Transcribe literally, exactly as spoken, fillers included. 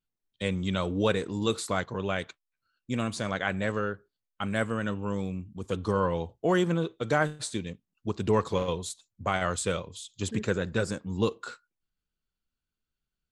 and, you know, what it looks like, or like, you know what I'm saying? Like I never, I'm never in a room with a girl or even a, a guy student with the door closed by ourselves, just because that doesn't look